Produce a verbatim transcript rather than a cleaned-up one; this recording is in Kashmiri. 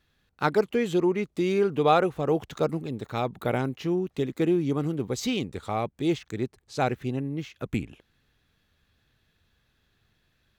اگر تُہۍ ضروٗری تیل دُبارٕ فروخت کرنُک انتخاب کران چھِو، تیٚلہِ کٔرِو یِمن ہُنٛد ؤسیع انتخاب پیش کٔرِتھ صارفینَن نِش اپیل۔